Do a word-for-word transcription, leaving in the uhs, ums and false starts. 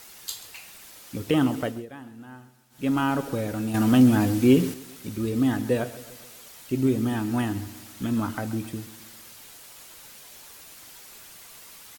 Lutino pa jirani na gimaro kwero niano me nywalgi i dwe me adek ki dwe me ang'wen me mwaka ducu.